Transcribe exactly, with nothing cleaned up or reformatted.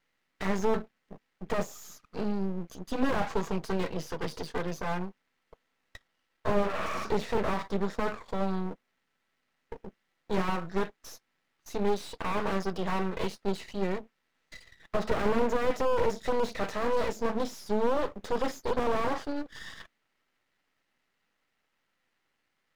Also, das, mh, die Müllabfuhr funktioniert nicht so richtig, würde ich sagen. Und ich finde auch, die Bevölkerung, ja, wird ziemlich arm, also die haben echt nicht viel. Auf der anderen Seite ist, finde ich, Catania ist noch nicht so touristenüberlaufen.